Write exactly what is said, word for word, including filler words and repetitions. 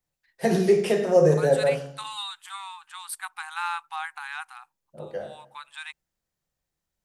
लिखित वो देते हैं पर। कॉन्जरिंग तो जो जो उसका पहला पार्ट आया था, तो ओके। वो कॉन्जरिंग